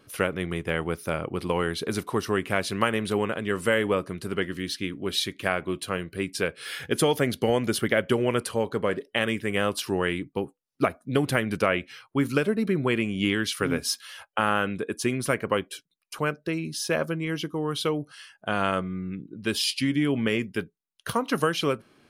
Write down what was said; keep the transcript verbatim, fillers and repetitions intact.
threatening me there with uh, with lawyers, is of course Rory Cashin. My name's Owen, and you're very welcome to the Big Reviewski with Chicago Town Pizza. It's all things Bond this week. I don't want to talk about anything else, Rory, but like, No Time to Die. We've literally been waiting years for mm. this, and it seems like about twenty-seven years ago or so, um, the studio made the controversial